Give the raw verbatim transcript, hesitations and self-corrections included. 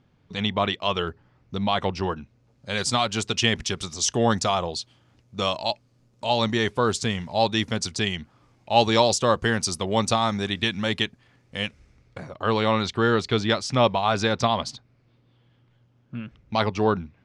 anybody other than Michael Jordan. And it's not just the championships, it's the scoring titles, the all, all N B A first team, all defensive team, all the all-star appearances. The one time that he didn't make it and early on in his career is because he got snubbed by Isaiah Thomas. Hmm. Michael Jordan